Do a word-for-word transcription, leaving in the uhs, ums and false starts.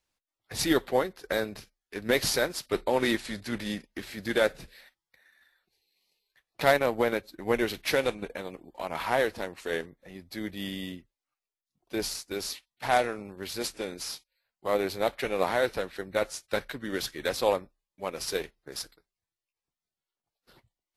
I see your point, and it makes sense, but only if you do the if you do that kind of when it when there's a trend on, on on a higher time frame, and you do the this this pattern resistance while there's an uptrend on a higher time frame. That's that could be risky. That's all I want to say, basically.